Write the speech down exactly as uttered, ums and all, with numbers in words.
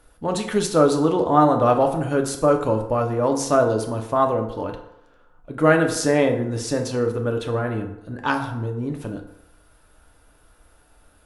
Monte Cristo is a little island I've often heard spoke of by the old sailors my father employed. A grain of sand in the centre of the Mediterranean, an atom in the infinite.